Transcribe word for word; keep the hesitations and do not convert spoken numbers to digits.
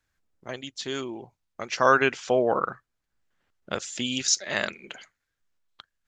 ninety-two. Uncharted four. A Thief's End.